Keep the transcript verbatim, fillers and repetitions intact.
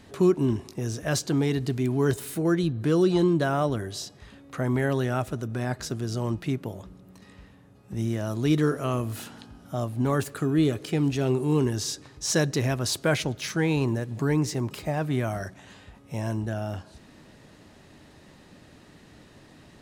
Putin is estimated to be worth forty billion dollars, primarily off of the backs of his own people. The uh, leader of, of North Korea, Kim Jong-un, is said to have a special train that brings him caviar and uh,